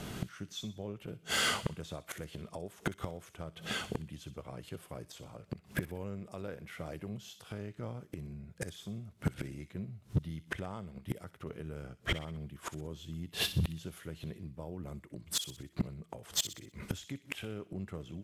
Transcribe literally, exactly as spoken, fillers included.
schützen wollte und deshalb Flächen aufgekauft hat, um diese Bereiche freizuhalten. Wir wollen alle Entscheidungsträger in Essen bewegen, die Planung, die aktuelle Planung, die vorsieht, diese Flächen in Bauland umzuwidmen, aufzugeben. Es gibt äh, Untersuchungen,